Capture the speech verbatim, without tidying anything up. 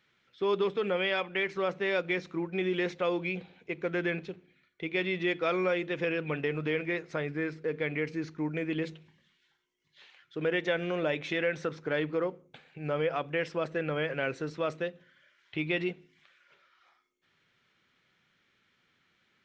ਸੋ ਦੋਸਤੋ ਨਵੇਂ ਅਪਡੇਟਸ ਵਾਸਤੇ ਅੱਗੇ ਸਕਰੂਟਨੀ ਦੀ ਲਿਸਟ ਆਊਗੀ ਇੱਕ ਅੱਧੇ ਦਿਨ 'ਚ, ਠੀਕ ਹੈ ਜੀ। ਜੇ ਕੱਲ੍ਹ ਆਈ ਤਾਂ ਫਿਰ ਮੰਡੇ ਨੂੰ ਦੇਣਗੇ ਸਾਇੰਸ ਦੇ ਕੈਂਡੀਡੇਟਸ ਦੀ ਸਕਰੂਟਨੀ ਦੀ ਲਿਸਟ। ਸੋ ਮੇਰੇ ਚੈਨਲ ਨੂੰ ਲਾਈਕ ਸ਼ੇਅਰ ਐਂਡ ਸਬਸਕ੍ਰਾਈਬ ਕਰੋ ਨਵੇਂ ਅਪਡੇਟਸ ਵਾਸਤੇ, ਨਵੇਂ ਐਨਾਲਿਸਿਸ ਵਾਸਤੇ, ਠੀਕ ਹੈ ਜੀ।